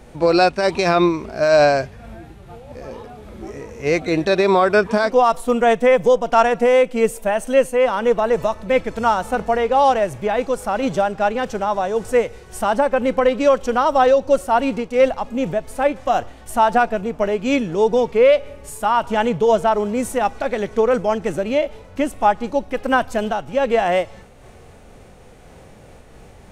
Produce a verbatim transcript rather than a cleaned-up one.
बोला था कि हम आ, एक इंटरिम ऑर्डर था को आप सुन रहे थे। वो बता रहे थे कि इस फैसले से आने वाले वक्त में कितना असर पड़ेगा और एसबीआई को सारी जानकारियां चुनाव आयोग से साझा करनी पड़ेगी और चुनाव आयोग को सारी डिटेल अपनी वेबसाइट पर साझा करनी पड़ेगी लोगों के साथ। यानी दो हज़ार उन्नीस से अब तक इलेक्टोरल बॉन्ड के जरिए किस पार्टी को कितना चंदा दिया गया है